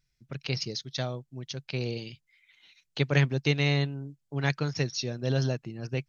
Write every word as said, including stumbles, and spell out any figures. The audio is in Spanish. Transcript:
porque sí he escuchado mucho que, que, por ejemplo, tienen una concepción de los latinos de